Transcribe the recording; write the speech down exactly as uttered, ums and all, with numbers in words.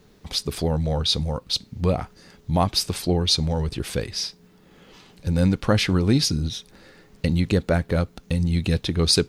mops the floor more, some more, blah, mops the floor some more with your face. And then the pressure releases and you get back up and you get to go sit